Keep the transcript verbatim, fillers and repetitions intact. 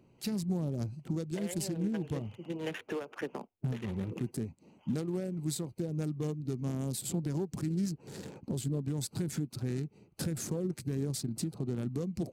quinze mois là, tout va bien, il fait ses nuits ou pas? Je suis une lefto à présent. Ah ben, bah, écoutez, Nolwenn, vous sortez un album demain, ce sont des reprises dans une ambiance très feutrée, très folk, d'ailleurs c'est le titre de l'album. Pourquoi